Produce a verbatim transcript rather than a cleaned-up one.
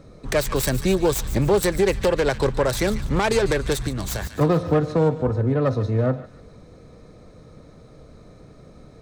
Cascos antiguos, en voz del director de la corporación, Mario Alberto Espinosa. Todo esfuerzo por servir a la sociedad